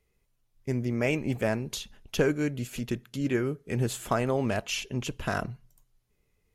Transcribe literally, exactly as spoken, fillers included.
In the main event, Togo defeated Gedo in his final match in Japan.